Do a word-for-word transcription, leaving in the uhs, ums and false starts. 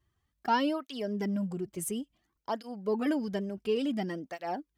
ಕಾಯೋಟಿಯೊಂದನ್ನು ಗುರುತಿಸಿ, ಅದು ಬೊಗಳುವುದನ್ನು ಕೇಳಿದ ನಂತರ